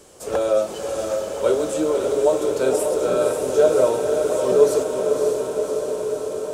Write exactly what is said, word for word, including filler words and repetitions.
Uh, why would you want to test uh, in general for those